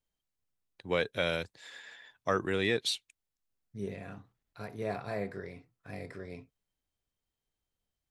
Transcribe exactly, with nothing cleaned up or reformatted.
what uh art really is. Yeah. Uh, yeah, I agree. I agree.